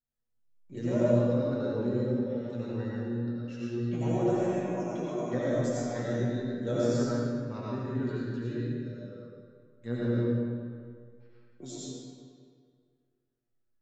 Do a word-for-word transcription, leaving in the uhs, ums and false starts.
إضاءة وطاقة دورية معطلة بيانية أبسوليوت. طب هو ده فعلا عنده لا عنده بس مساحة يعني يعني لا بس بس مثلا مع بريك ريكورز ديسبلاي جامد أوي. بس